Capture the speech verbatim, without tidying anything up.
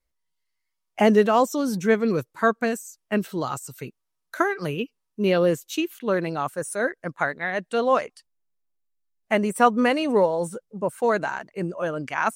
And it also is driven with purpose and philosophy. Currently, Neil is Chief Learning Officer and partner at Deloitte. And he's held many roles before that in oil and gas,